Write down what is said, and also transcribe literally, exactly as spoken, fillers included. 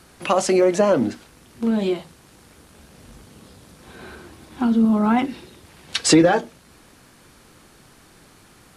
Passing your exams. Were you? I'll do all right. See that?